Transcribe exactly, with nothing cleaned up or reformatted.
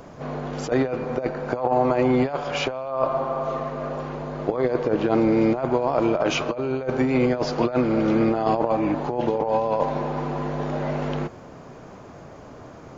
سيذكر من يخشى ويتجنبها الأشقى الذي يصلى النار الكبرى